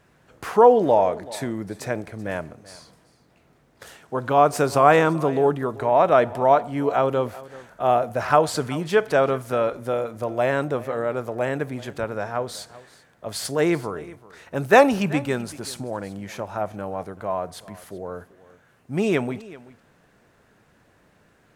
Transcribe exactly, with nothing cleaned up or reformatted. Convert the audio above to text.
prologue to the Ten Commandments, where God says, I am the Lord your God. I brought you out of uh, the house of Egypt, out of the, the, the land of, or out of the land of Egypt, out of the house of slavery. And then he begins this morning, you shall have no other gods before me. And we